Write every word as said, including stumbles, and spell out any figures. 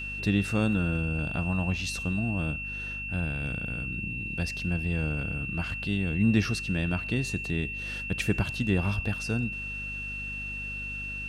Téléphone euh, avant l'enregistrement, euh, euh, bah, ce qui m'avait euh, marqué, une des choses qui m'avait marqué, c'était bah, tu fais partie des rares personnes